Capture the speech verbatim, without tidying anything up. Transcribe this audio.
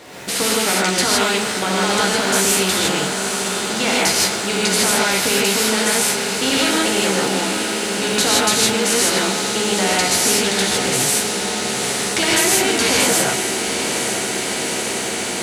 Wisdom in that secret place. Clarity